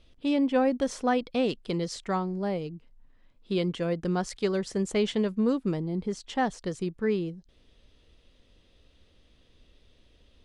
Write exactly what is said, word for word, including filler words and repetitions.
He enjoyed the slight ache in his strong leg. He enjoyed the muscular sensation of movement in his chest as he breathed.